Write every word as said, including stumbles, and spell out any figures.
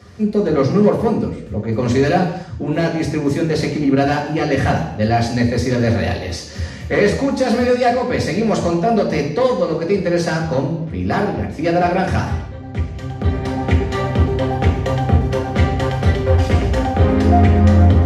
de los nuevos fondos, lo que considera una distribución desequilibrada y alejada de las necesidades reales. Escuchas Mediodía Cope, seguimos contándote todo lo que te interesa con Pilar García de la Granja.